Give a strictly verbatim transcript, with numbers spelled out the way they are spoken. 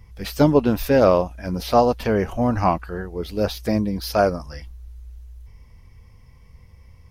They stumbled and fell, and the solitary horn-honker was left standing silently.